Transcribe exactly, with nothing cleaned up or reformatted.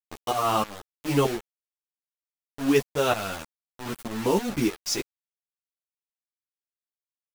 uh, you know, with uh, with Mobius, it